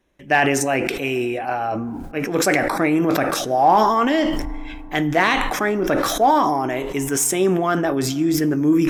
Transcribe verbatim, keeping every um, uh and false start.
that is like a, um, like it looks like a crane with a claw on it. And that crane with a claw on it is the same one that was used in the movie